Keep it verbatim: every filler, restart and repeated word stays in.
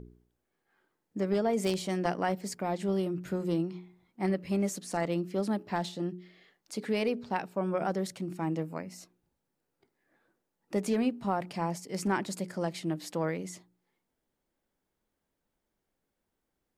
The realization that life is gradually improving and the pain is subsiding fuels my passion to create a platform where others can find their voice. The Dear Me podcast is not just a collection of stories.